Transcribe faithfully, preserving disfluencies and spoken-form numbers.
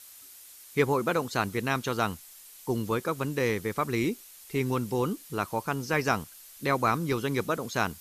Hiệp hội Bất động sản Việt Nam cho rằng, cùng với các vấn đề về pháp lý, thì nguồn vốn là khó khăn dai dẳng, đeo bám nhiều doanh nghiệp bất động sản